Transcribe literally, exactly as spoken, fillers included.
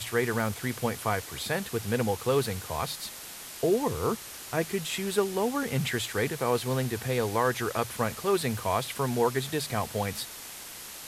rate around three point five percent with minimal closing costs, or I could choose a lower interest rate if I was willing to pay a larger upfront closing cost for mortgage discount points.